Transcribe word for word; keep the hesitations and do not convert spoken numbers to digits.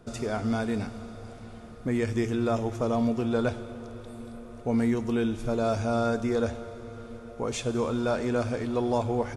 أعمالنا من يهده الله فلا مضل له ومن يضلل فلا هادي له، وأشهد أن لا إله إلا الله وحده